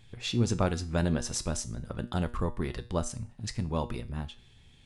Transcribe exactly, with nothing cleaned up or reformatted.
She was about as venomous a specimen of an unappropriated blessing as can well be imagined.